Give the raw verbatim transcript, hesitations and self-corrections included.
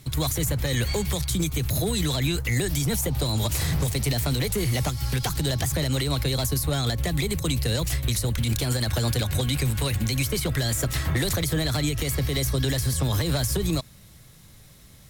C s'appelle Opportunité Pro, il aura lieu le dix-neuf septembre. Pour fêter la fin de l'été, la par- le parc de la Passerelle à Mauléon accueillera ce soir la tablée des producteurs. Ils seront plus d'une quinzaine à présenter leurs produits que vous pourrez déguster sur place. Le traditionnel rallye équestre et pédestre de l'association Reva ce dimanche.